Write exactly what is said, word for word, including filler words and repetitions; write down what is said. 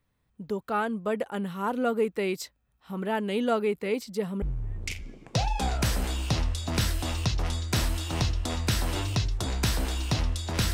दोकान बड्ड अन्हार लगैत अछि। हमरा नहि लगैत अछि जे हमरा